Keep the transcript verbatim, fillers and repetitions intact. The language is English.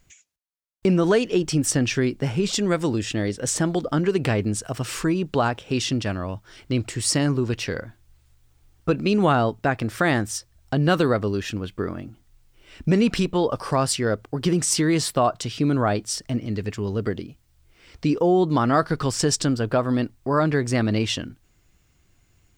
In the late eighteenth century, the Haitian revolutionaries assembled under the guidance of a free black Haitian general named Toussaint Louverture. But meanwhile, back in France, another revolution was brewing. Many people across Europe were giving serious thought to human rights and individual liberty. The old monarchical systems of government were under examination.